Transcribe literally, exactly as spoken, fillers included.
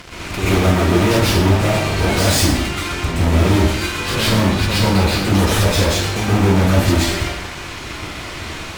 porque la mayoría absoluta o casi, como la luz, son, somos unos fachas, unos nazis.